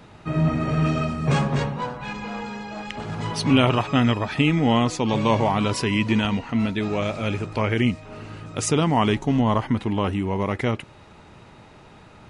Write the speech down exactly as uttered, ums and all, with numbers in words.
بسم الله الرحمن الرحيم، وصلى الله على سيدنا محمد وآله الطاهرين. السلام عليكم ورحمة الله وبركاته.